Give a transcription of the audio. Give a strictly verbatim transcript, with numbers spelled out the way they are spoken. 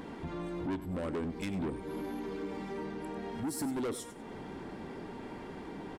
with modern India. This symbol of